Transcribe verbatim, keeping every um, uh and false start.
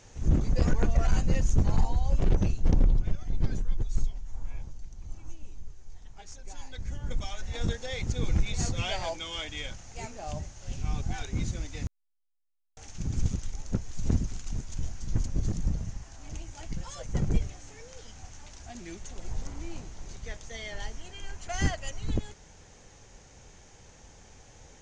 We've been working on this all week. I know you guys rub the soap, man. What do you mean? I said something to Kurt about it the other day, too, and he's, yeah, I have no idea. Yeah, we go. Oh, good. He's going to get... And he's like, oh, something new for me. A new toy for me. She kept saying, I need a new truck. I need a new